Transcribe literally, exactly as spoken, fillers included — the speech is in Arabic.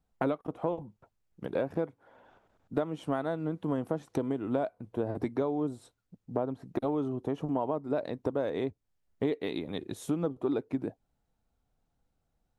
علاقة حب من الآخر. ده مش معناه ان انتوا ما ينفعش تكملوا، لا انتوا هتتجوز. بعد ما تتجوز وتعيشوا مع بعض، لا انت بقى ايه، ايه إيه يعني السنة بتقول لك كده.